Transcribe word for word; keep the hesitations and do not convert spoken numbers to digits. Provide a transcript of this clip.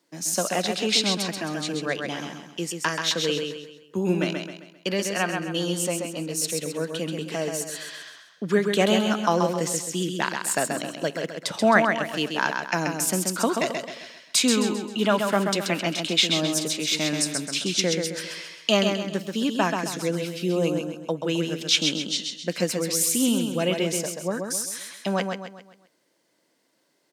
So, so educational technology, technology right now is, is actually booming. booming. It is, it is an amazing, amazing industry to work in because we're, we're getting, getting all of this feedback suddenly, suddenly like, like a torrent of feedback um, since, since COVID, COVID to, you know, from, from different educational institutions, from teachers. And, and the feedback, feedback is really fueling a wave of change because we're seeing what it is that works and what